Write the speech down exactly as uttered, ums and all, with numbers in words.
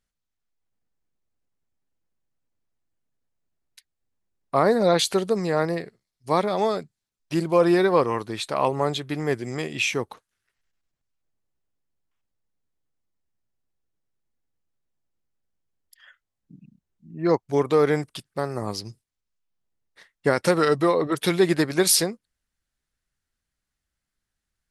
Aynen araştırdım yani, var ama dil bariyeri var orada, işte Almanca bilmedin mi iş yok. Yok, burada öğrenip gitmen lazım. Ya tabii öbür, öbür türlü de gidebilirsin.